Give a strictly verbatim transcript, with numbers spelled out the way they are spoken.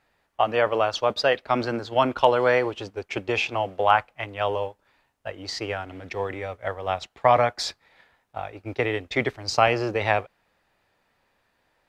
on the Everlast website. It comes in this one colorway, which is the traditional black and yellow that you see on a majority of Everlast products. Uh, you can get it in two different sizes. They have